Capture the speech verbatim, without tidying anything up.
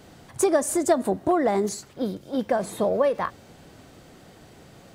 这个市政府不能以一个所谓的